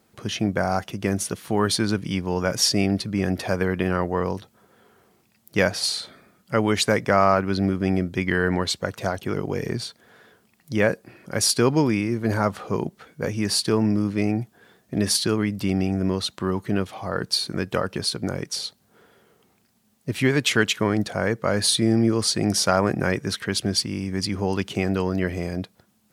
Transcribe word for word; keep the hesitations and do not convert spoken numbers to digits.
pushing back against the forces of evil that seem to be untethered in our world. Yes, I wish that God was moving in bigger and more spectacular ways. Yet, I still believe and have hope that he is still moving and is still redeeming the most broken of hearts in the darkest of nights. If you're the church-going type, I assume you will sing Silent Night this Christmas Eve as you hold a candle in your hand.